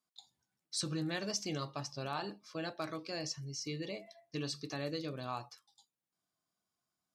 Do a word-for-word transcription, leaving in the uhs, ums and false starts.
Su primer destino pastoral fue la parroquia de Sant Isidre de l'Hospitalet de Llobregat.